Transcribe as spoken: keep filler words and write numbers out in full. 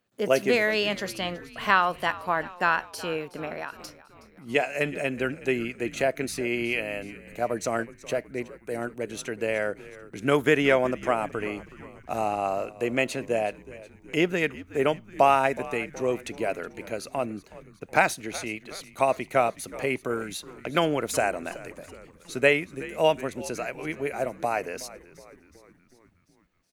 It's like very it, interesting how that card got to the Marriott. Yeah, and and they they check and see, and Calverts aren't check they they aren't registered there. There's no video on the property. Uh, they mentioned that if they had, they don't buy that they drove together, because on the passenger seat, just coffee cups, some papers, like no one would have sat on that. They think. So they, the law enforcement says, I we, we, I don't buy this.